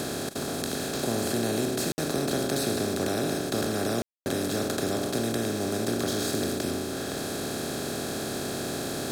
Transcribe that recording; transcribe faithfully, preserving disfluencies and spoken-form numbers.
Quan finalitzi la contractació temporal, tornarà a ocupar el lloc que va obtenir en el moment del procés selectiu.